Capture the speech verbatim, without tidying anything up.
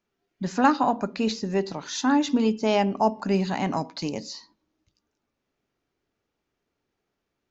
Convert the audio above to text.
De flagge op 'e kiste wurdt troch seis militairen opkrige en opteard.